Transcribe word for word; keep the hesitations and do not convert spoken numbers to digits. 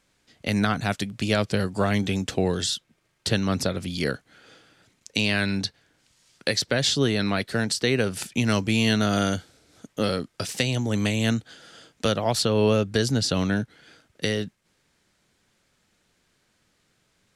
and not have to be out there grinding tours ten months out of a year. And especially in my current state of, you know, being a, a, a family man, but also a business owner, it,